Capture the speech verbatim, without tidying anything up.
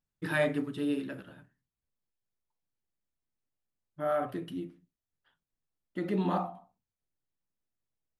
दिखाया कि मुझे यही लग रहा है। हाँ, क्योंकि क्योंकि मा